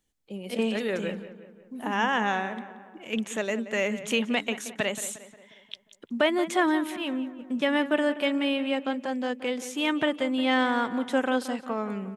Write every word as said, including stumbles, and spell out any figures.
En eso estoy, bebé. Este, ah, excelente, chisme express. Bueno, chamo, en fin, yo me acuerdo que él me vivía contando que él siempre tenía muchos roces con,